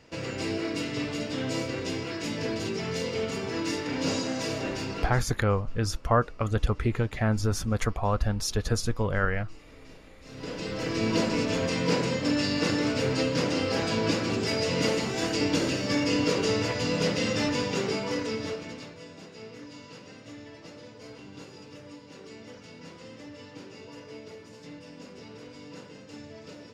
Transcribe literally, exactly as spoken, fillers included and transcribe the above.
Paxico is part of the Topeka, Kansas Metropolitan Statistical Area.